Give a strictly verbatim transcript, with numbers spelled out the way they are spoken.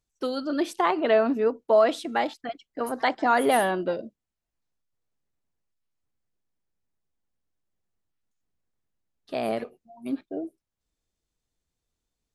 Tudo no Instagram, viu? Poste bastante, porque eu vou estar aqui olhando. Quero muito.